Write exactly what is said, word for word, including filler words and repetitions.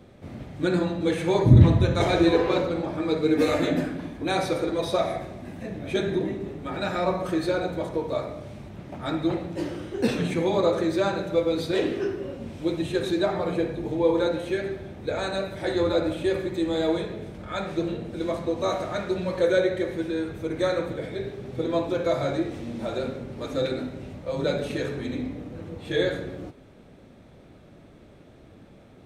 منهم مشهور في المنطقة هذه الإخوات من محمد بن إبراهيم ناسخ المصاحف، شدوا معناها رب خزانة مخطوطات. عنده مشهورة خزانة بابا سيد ولد الشيخ سيد أحمر شدوا، هو أولاد الشيخ الآن في حي أولاد الشيخ في تيماياوين عندهم المخطوطات عندهم، وكذلك في الفرقان وفي الحلل في المنطقة هذه. هذا مثلا أولاد الشيخ بيني شيخ